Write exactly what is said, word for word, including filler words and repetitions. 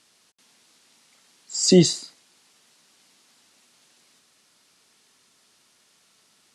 six